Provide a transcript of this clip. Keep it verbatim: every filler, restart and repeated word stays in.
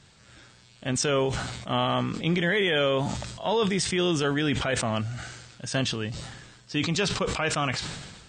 And so um, in GNU Radio, all of these fields are really Python, essentially. So you can just put Python ex